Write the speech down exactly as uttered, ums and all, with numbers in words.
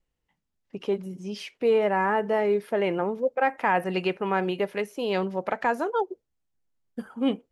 Fiquei desesperada e falei, não vou pra casa. Liguei pra uma amiga e falei assim, eu não vou pra casa não.